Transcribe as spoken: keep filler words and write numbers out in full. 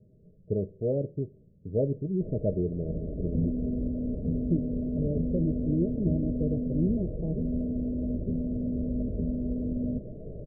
transporte, jogue tudo isso na cadeira, né? É, como tinha, né, matéria-prima, sabe?